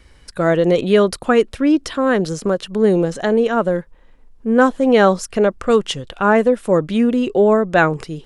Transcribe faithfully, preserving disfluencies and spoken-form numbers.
garden it yields quite three times as much bloom as any other. Nothing else can approach it, either for beauty or bounty.